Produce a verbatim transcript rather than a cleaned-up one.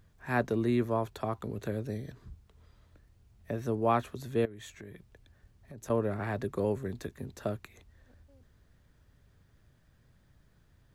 I had to leave off talking with her then, as the watch was very strict, and told her I had to go over into Kentucky.